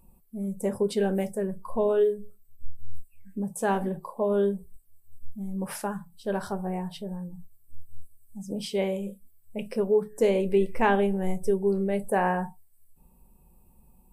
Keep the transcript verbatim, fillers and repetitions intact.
את האיכות של המטה לכל מצב, לכל מופע של החוויה שלנו. אז מי שההיכרות היא בעיקר עם תרגול מטה